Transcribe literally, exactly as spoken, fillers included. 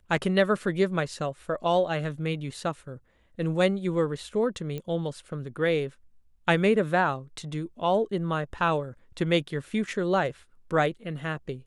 I can never forgive myself for all I have made you suffer, and when you were restored to me almost from the grave, I made a vow to do all in my power to make your future life bright and happy.